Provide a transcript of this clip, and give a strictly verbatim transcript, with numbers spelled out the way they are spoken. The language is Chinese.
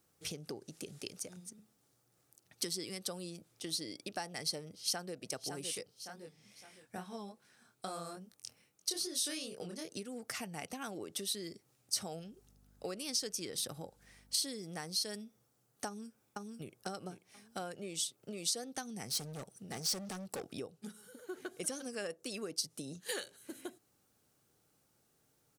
偏多一点点这样子。嗯，就是因为中医就是一般男生相对比较不会选，相对相对，然后呃，就是所以我们这一路看来，当然我就是从我念设计的时候是男生当当女呃不呃女女生当男生用，男生当狗用，你知道那个地位之低。